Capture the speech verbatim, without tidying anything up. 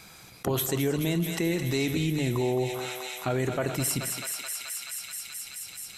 Posteriormente, Debbie negó haber participado